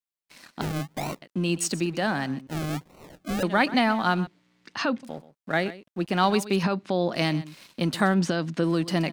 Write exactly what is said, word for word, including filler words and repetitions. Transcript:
um, that needs to be done. Um, so right now, I'm hopeful, right? We can always be hopeful, and in terms of the lieutenant